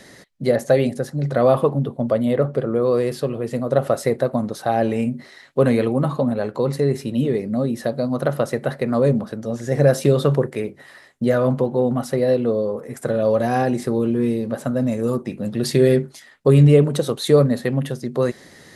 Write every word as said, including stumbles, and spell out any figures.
Ya está bien, estás en el trabajo con tus compañeros, pero luego de eso los ves en otra faceta cuando salen. Bueno, y algunos con el alcohol se desinhiben, ¿no? Y sacan otras facetas que no vemos. Entonces es gracioso porque ya va un poco más allá de lo extralaboral y se vuelve bastante anecdótico. Inclusive hoy en día hay muchas opciones, hay muchos tipos de